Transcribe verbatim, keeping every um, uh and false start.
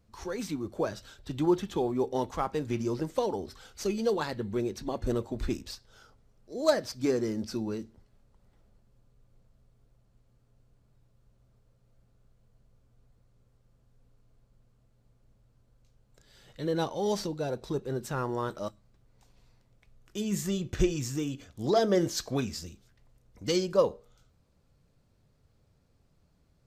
crazy request to do a tutorial on cropping videos and photos. So you know I had to bring it to my Pinnacle peeps. Let's get into it. And then I also got a clip in the timeline of easy peasy lemon squeezy. There you go.